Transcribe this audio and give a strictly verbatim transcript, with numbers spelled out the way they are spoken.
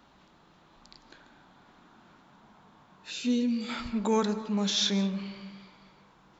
фильм город машин